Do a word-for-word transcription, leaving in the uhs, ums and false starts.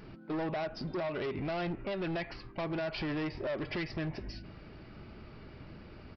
Below that, one dollar eighty-nine, and the next Fibonacci uh, retracement